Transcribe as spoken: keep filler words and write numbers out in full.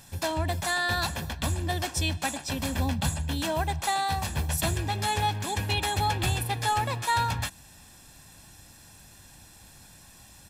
பொங்கல் வச்சு படைச்சிடுவோம் பக்தியோடத்தா சொந்தங்களை கூப்பிடுவோம் நேசத்தோடத்தா